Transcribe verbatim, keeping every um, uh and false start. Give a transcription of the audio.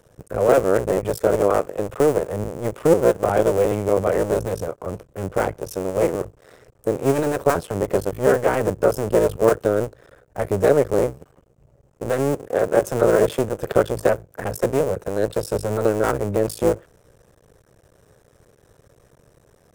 However, they've just got to go out and prove it. And you prove it by the way you go about your business in practice in the weight room. And even in the classroom, because if you're a guy that doesn't get his work done academically, then that's another issue that the coaching staff has to deal with. And that just is another knock against you